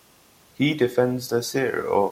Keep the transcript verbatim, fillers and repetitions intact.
He defends the Zero.